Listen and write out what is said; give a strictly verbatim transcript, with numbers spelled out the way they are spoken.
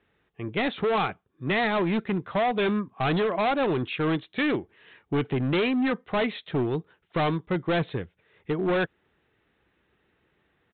And guess what? Now you can call them on your auto insurance too with the Name Your Price tool from Progressive. It works